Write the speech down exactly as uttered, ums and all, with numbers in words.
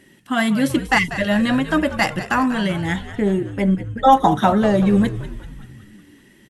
พออายุสิบแปดไปแล้วเนี่ยไม่ต้องไปแตะไปต้องกันเลยนะคือเป็นโลกของเขาเลยอยู่ไม่